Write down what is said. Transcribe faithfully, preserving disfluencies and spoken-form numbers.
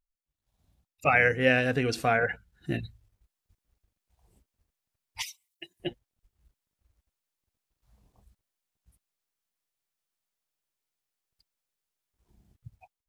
Fire. Yeah, I think it was fire. Yeah.